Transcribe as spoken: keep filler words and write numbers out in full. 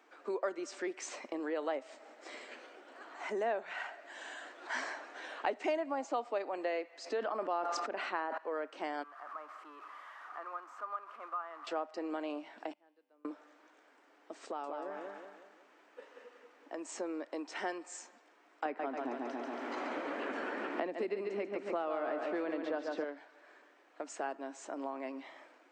Who are these freaks in real life? Hello. I painted myself white one day, stood on a box, put a hat or a can at my feet, and when someone came by and dropped in money, I handed them a flower, flower. and some intense eye contact. And if they didn't take the flower, I threw in a gesture of sadness and longing.